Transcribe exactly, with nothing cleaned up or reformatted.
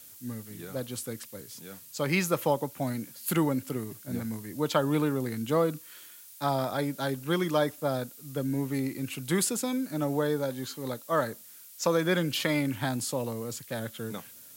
movie yeah. that just takes place. Yeah. So he's the focal point through and through in yeah. the movie, which I really, really enjoyed. Uh, I, I really like that the movie introduces him in a way that you feel like, all right, so they didn't change Han Solo as a character. No.